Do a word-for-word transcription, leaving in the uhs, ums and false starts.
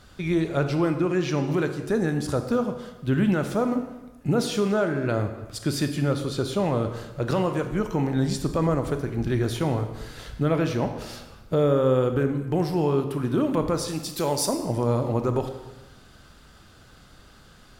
Adjoint de région Nouvelle-Aquitaine et administrateur de l'UNAFAM nationale, parce que c'est une association à grande envergure, comme il existe pas mal en fait, avec une délégation dans la région. Euh, ben, bonjour tous les deux, on va passer une petite heure ensemble, on va, on va d'abord